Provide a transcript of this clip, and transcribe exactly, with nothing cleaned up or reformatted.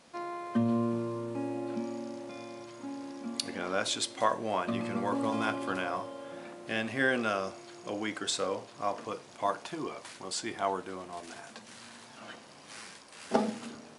Okay, that's just part one. You can work on that for now. And here in a, a week or so, I'll put part two up. We'll see how we're doing on that.